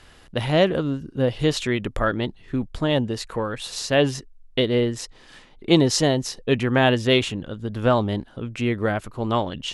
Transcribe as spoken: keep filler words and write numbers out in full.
The head of the history department who planned this course says it is, in a sense, a dramatization of the development of geographical knowledge.